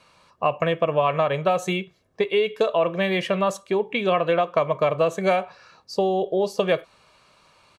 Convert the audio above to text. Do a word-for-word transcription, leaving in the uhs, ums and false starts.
ਆਪਣੇ ਪਰਿਵਾਰ ਨਾਲ ਰਹਿੰਦਾ ਸੀ ਤੇ ਇਹ ਇੱਕ ਆਰਗੇਨਾਈਜੇਸ਼ਨ ਦਾ ਸਿਕਿਉਰਿਟੀ ਗਾਰਡ ਜਿਹੜਾ ਕੰਮ ਕਰਦਾ ਸੀਗਾ। ਸੋ ਉਸ ਵਿਅਕਤੀ